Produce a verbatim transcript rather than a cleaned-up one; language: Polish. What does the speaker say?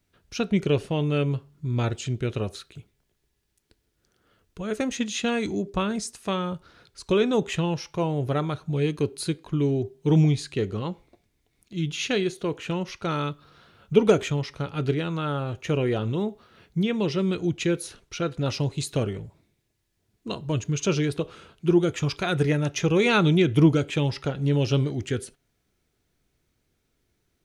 Przed mikrofonem Marcin Piotrowski. Pojawiam się dzisiaj u Państwa z kolejną książką w ramach mojego cyklu rumuńskiego. I dzisiaj jest to książka, druga książka Adriana Cioroianu. Nie możemy uciec przed naszą historią. No, bądźmy szczerzy, jest to druga książka Adriana Cioroianu, nie druga książka Nie możemy uciec